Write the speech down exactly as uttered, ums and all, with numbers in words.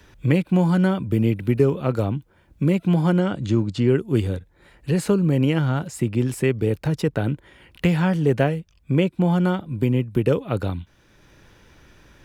ᱢᱮᱠᱢᱳᱦᱚᱱᱟᱜ ᱵᱤᱱᱤᱰ ᱵᱤᱰᱟᱹᱣ ᱟᱜᱟᱢ, ᱢᱮᱠᱢᱳᱦᱚᱱᱟᱜ ᱡᱩᱜᱽᱡᱤᱭᱟᱹᱲ ᱩᱭᱦᱟᱹᱨ, ᱨᱮᱥᱚᱞᱢᱮᱱᱤᱭᱟ ᱟᱜ ᱥᱤᱜᱤᱞ ᱥᱮ ᱵᱮᱨᱛᱷᱟ ᱪᱮᱛᱟᱱ ᱴᱮᱸᱦᱟᱰ ᱞᱮᱫᱟᱭ ᱢᱮᱠᱢᱳᱦᱚᱱᱟᱜ ᱵᱤᱱᱤᱰ ᱵᱤᱰᱟᱹᱣ ᱟᱜᱟᱢ ᱾